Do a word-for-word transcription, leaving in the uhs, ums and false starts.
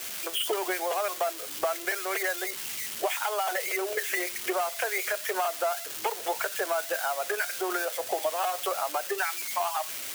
isku ogeyn wada hadal baan baan meel loo yeelay wax allaale iyo wixii dhibaatadii ka timaada burbur ka timaada ama dhinac dawladda xukuumadda ama dhinac muxuu